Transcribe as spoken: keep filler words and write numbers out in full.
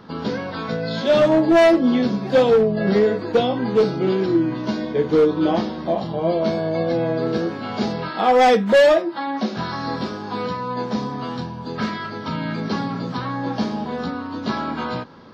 So when you go, here comes the blues, there goes my heart. All right, boys.